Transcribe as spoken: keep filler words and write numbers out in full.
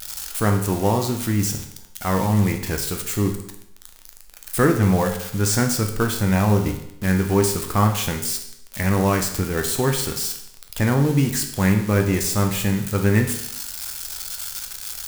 from the laws of reason, our only test of truth. Furthermore, the sense of personality and the voice of conscience, analyzed to their sources, can only be explained by the assumption of an infinite.